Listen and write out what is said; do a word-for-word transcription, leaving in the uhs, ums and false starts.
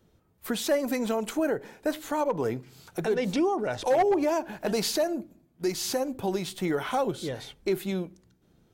for saying things on Twitter. That's probably a good... And they do arrest people. Oh, yeah. And they send they send police to your house yes. if you